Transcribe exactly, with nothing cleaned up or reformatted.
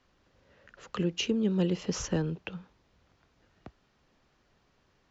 включи мне малефисенту